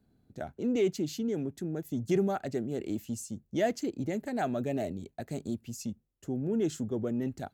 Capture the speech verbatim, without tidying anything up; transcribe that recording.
inda ya ce shi ne mutum mafi girma a jam'iyyar A P C. Ya ce idan kana magana ne akan A P C to mu ne shugabanninta